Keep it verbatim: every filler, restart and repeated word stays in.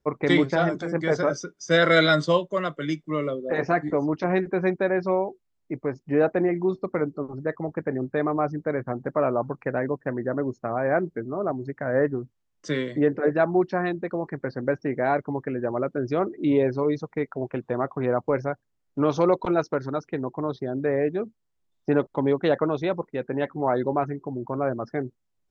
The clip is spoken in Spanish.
porque sí, mucha o sea, gente se empezó, se, se relanzó con la película, la verdad. Exacto, mucha gente se interesó y pues yo ya tenía el gusto, pero entonces ya como que tenía un tema más interesante para hablar porque era algo que a mí ya me gustaba de antes, ¿no? La música de ellos. Sí, Y entonces ya mucha gente como que empezó a investigar, como que le llamó la atención y eso hizo que como que el tema cogiera fuerza, no solo con las personas que no conocían de ellos, sino conmigo que ya conocía porque ya tenía como algo más en común con la demás gente.